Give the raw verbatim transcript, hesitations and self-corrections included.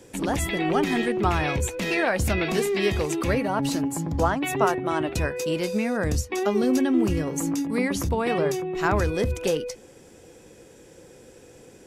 Less than one hundred miles. Here are some of this vehicle's great options: blind spot monitor, heated mirrors, aluminum wheels, rear spoiler, power lift gate,